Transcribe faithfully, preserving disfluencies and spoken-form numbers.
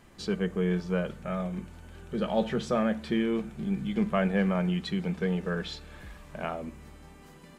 specifically is that um, it was Ultrasonic two. You, you can find him on YouTube and Thingiverse. Um,